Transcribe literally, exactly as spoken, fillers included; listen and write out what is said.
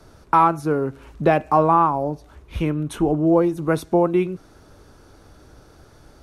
answer that allows him to avoid responding